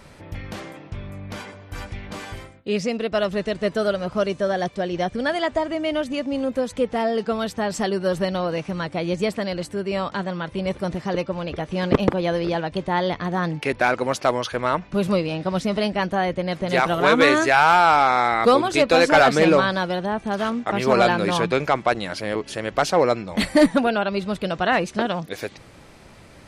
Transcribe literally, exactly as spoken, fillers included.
Y siempre para ofrecerte todo lo mejor y toda la actualidad. Una de la tarde, menos diez minutos. ¿Qué tal? ¿Cómo estás? Saludos de nuevo de Gemma Calles. Ya está en el estudio Adán Martínez, concejal de comunicación en Collado Villalba. ¿Qué tal, Adán? ¿Qué tal? ¿Cómo estamos, Gemma? Pues muy bien. Como siempre, encantada de tenerte en ya el programa. Ya jueves, ya ¿Cómo se pasa de caramelo. La semana, verdad, Adán? A mí volando, volando, y sobre todo en campaña. Se me, se me pasa volando. Bueno, ahora mismo es que no paráis, claro. Efectivamente.